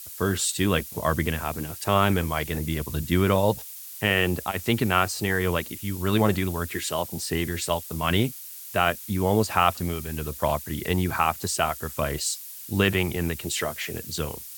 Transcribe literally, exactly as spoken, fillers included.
first too. Like, are we going to have enough time? Am I going to be able to do it all? And I think in that scenario, like if you really want to do the work yourself and save yourself the money, that you almost have to move into the property and you have to sacrifice living in the construction zone.